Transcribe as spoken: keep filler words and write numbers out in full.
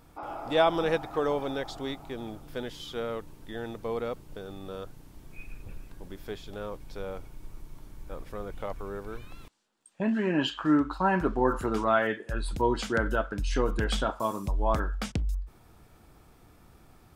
Yeah, I'm going to head to Cordova next week and finish uh, gearing the boat up, and uh, we'll be fishing out, uh, out in front of the Copper River. Henry and his crew climbed aboard for the ride as the boats revved up and showed their stuff out on the water.